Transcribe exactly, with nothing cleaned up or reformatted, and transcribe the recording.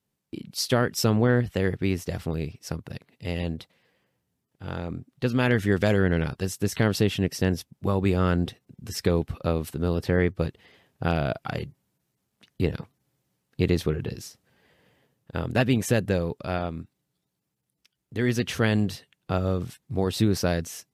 start somewhere. Therapy is definitely something. And um, doesn't matter if you're a veteran or not. This this conversation extends well beyond the scope of the military, but uh, I, you know, it is what it is. Um, that being said, though, um, there is a trend of more suicides